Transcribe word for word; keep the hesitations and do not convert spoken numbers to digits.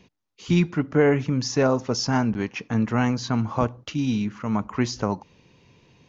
He prepared himself a sandwich and drank some hot tea from a crystal glass.